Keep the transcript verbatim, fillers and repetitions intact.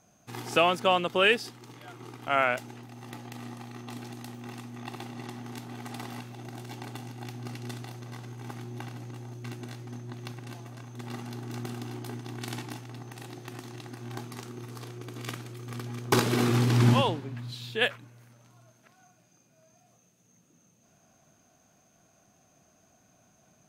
Someone's calling the police? Yeah. All right. Holy shit.